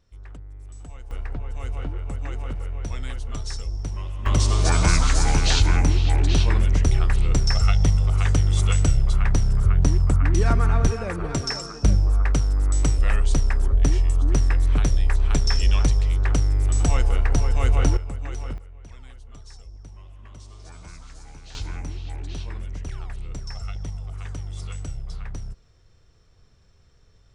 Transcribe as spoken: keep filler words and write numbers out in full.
My name's Matt Silk. Parliamentary candidate for Hackney North Hackney State. Yeah, man, how are you doing, man? Various important issues that affect Hackney, Hackney, United Kingdom, and the Hi there, hi there, hi there. My name's Matt Silk. Parliamentary candidate for Hackney North Hackney State.